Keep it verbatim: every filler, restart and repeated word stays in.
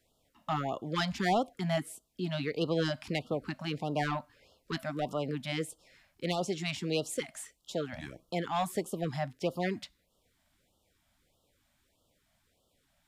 uh, one child, and that's, you know, you're able to connect real quickly and find out what their love language is. In our situation, we have six children, yeah. and all six of them have different